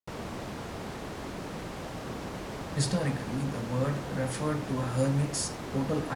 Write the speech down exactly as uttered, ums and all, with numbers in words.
Historically, the word referred to a hermit's total